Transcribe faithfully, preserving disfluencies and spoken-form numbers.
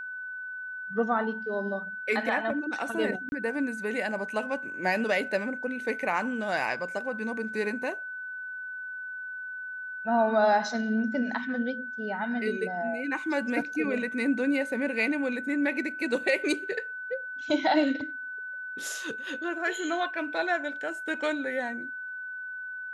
برافو عليكي والله. انت انا عارفه انا ما ان انا كنتش اصلا حاجبها. الفيلم ده بالنسبه لي انا بتلخبط، مع انه بعيد تماما كل الفكره عنه، بتلخبط بينه وبين طير انت. ما هو عشان ممكن احمد مكي عامل آه، الاتنين احمد شخصيات مكي، كلهم. والاتنين دنيا سمير غانم، والاتنين ماجد الكدواني. أيوة. هتحس ان هو كان طالع بالكاست كله يعني.